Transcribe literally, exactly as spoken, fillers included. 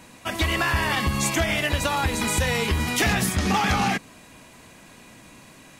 Get him man straight in his eyes and say, kiss my eyes!